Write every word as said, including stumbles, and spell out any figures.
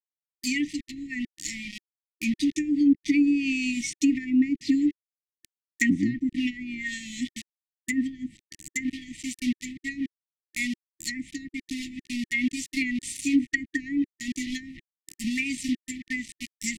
years ago, I, in two thousand three, Steve, I met you and started my uh, endless, endless system program, and I started to work in dentistry, and since that time until now, amazing progress has